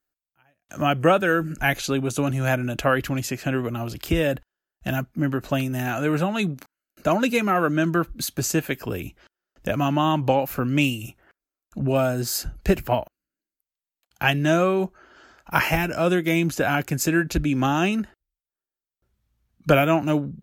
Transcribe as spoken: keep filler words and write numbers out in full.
my brother actually was the one who had an Atari twenty-six hundred when I was a kid, and I remember playing that. There was only, the only game I remember specifically that my mom bought for me was Pitfall. I know I had other games that I considered to be mine, but I don't know